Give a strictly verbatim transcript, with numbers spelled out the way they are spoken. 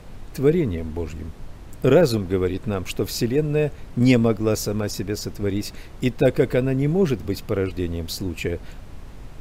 творением Божьим. Разум говорит нам, что Вселенная не могла сама себя сотворить, и так как она не может быть порождением случая,